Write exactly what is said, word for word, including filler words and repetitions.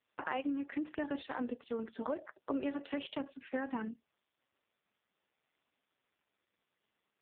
eigene künstlerische Ambition zurück, um ihre Töchter zu fördern.